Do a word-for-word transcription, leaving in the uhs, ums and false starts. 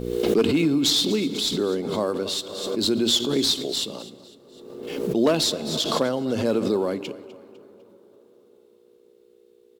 But he who sleeps during harvest is a disgraceful son. Blessings crown the head of the righteous.